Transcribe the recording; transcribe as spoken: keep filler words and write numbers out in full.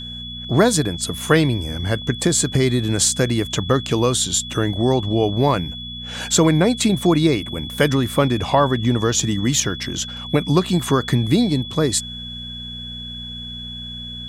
Residents of Framingham had participated in a study of tuberculosis during World War One. So in nineteen forty-eight, when federally funded Harvard University researchers went looking for a convenient place